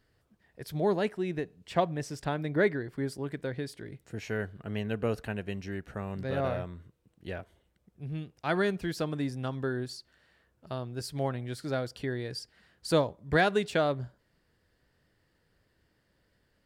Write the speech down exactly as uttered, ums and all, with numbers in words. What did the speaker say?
it's more likely that Chubb misses time than Gregory if we just look at their history. For sure. I mean, they're both kind of injury prone. They but, are. Um, yeah. Mm-hmm. I ran through some of these numbers um, this morning just because I was curious. So Bradley Chubb,